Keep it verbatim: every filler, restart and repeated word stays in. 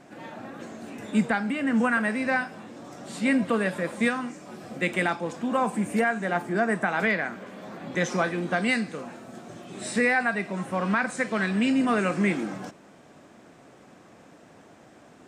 Y también, en buena medida, siento decepción de que la postura oficial de la ciudad de Talavera, de su ayuntamiento, sea la de conformarse con el mínimo de los mínimos.